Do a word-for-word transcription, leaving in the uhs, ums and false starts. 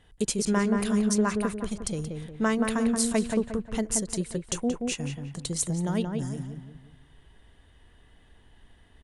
It is mankind's lack of pity, mankind's fatal propensity for torture that is the nightmare.